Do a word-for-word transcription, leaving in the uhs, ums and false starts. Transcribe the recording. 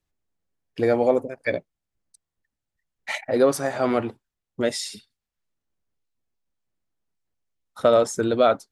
الإجابة غلط آخر كلام. إجابة صحيحة يا مارلي. ماشي. خلاص اللي بعده.